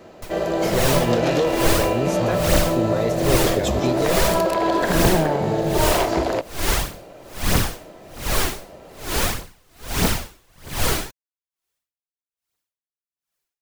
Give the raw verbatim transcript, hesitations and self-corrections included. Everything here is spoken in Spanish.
Nombrado organista y maestro de capilla.